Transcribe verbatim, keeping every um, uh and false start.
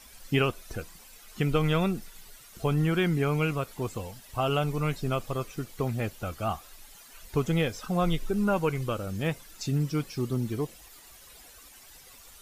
이렇듯 김덕령은 권율의 명을 받고서 반란군을 진압하러 출동했다가 도중에 상황이 끝나버린 바람에 진주 주둔지로